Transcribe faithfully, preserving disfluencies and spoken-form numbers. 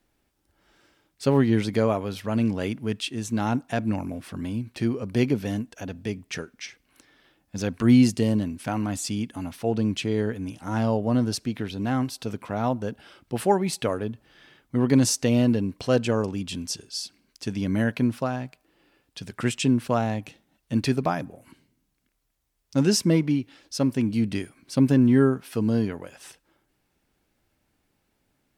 Several years ago, I was running late, which is not abnormal for me, to a big event at a big church. As I breezed in and found my seat on a folding chair in the aisle, one of the speakers announced to the crowd that before we started, we were going to stand and pledge our allegiances to the American flag, to the Christian flag, and to the Bible. Now, this may be something you do, something you're familiar with.